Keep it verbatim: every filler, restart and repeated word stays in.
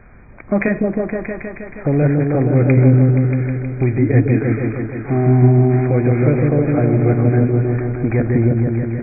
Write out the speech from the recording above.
Okay, okay, okay, okay, okay, okay. So let's start working with the edges. Um, for your first course, I would recommend getting